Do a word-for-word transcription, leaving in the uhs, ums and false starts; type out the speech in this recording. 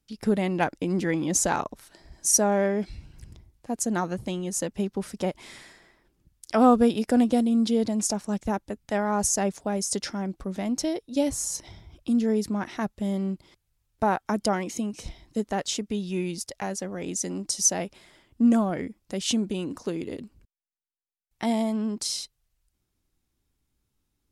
you could end up injuring yourself. So that's another thing, is that people forget, oh, but you're going to get injured and stuff like that. But there are safe ways to try and prevent it. Yes, injuries might happen, but I don't think that that should be used as a reason to say, no, they shouldn't be included. And